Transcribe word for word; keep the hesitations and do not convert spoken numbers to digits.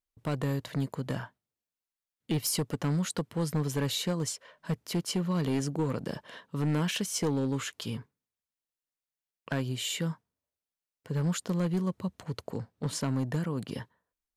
падают в никуда. И все потому, что поздно возвращалась от тети Вали из города в наше село Лужки. А еще потому, что ловила попутку у самой дороги,